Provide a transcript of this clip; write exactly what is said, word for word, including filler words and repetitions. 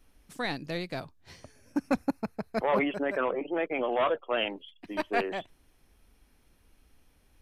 friend. There you go. Well, he's making he's making a lot of claims these days.